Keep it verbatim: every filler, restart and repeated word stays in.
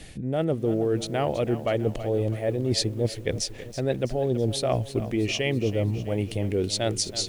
none of the words now uttered by Napoleon had any significance, and that Napoleon himself would be ashamed of them when he came to his senses.